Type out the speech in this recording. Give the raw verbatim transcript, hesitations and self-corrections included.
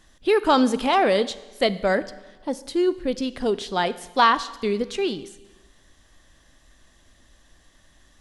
"Here comes a carriage," said Bert, as two pretty coach lights flashed through the trees.